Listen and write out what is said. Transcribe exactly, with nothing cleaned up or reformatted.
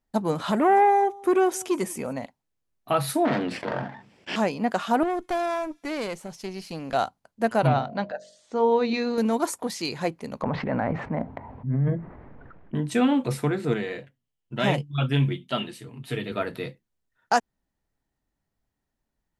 多分、ハロープロ好きですよね。あ、そうなんですか。はい。なんか、ハロータで、サッシェ自身が。だかはら、なんか、そういうのが少し入ってるのかもしれないですね。い。うん。一応なんかそれぞれライブはい。は全部行ったんですよ。連れてかれて。あ、